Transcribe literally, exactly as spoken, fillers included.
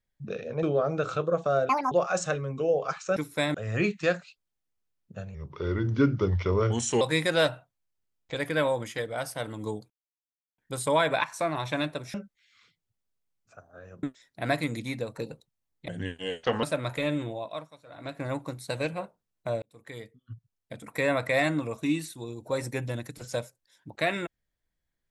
د يعني وعندك خبرة، فالموضوع أسهل من جوّه وأحسن. شوف فاهم. يا ريت يا أخي، يعني يبقى يا ريت جدًا كمان. بص هو كده كده كده كده هو مش هيبقى اسهل من جوه، بس هو هيبقى احسن عشان انت مش ف اماكن جديده وكده. يعني طب مثلا مكان وارخص الاماكن اللي ممكن تسافرها آه، تركيا. يعني تركيا مكان رخيص وكويس جدا انك انت تسافر، مكان